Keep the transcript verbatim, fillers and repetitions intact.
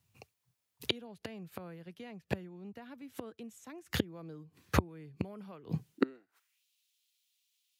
etårsdagen for øh, regeringsperioden, der har vi fået en sangskriver med på øh, morgenholdet. Mm.